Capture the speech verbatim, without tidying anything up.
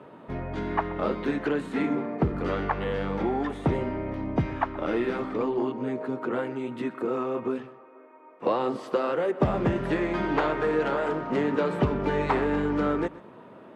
А ты красив, как ранняя осень, а я холодный, как ранний декабрь. По старой памяти набираем недоступные нами.